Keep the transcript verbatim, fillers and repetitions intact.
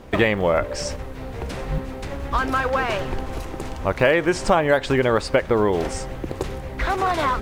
the game works. On my way. Okay, this time you're actually going to respect the rules. Come on out.